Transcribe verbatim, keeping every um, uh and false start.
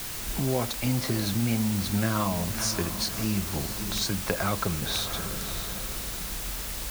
What enters men's mouths is evil, said the alchemist.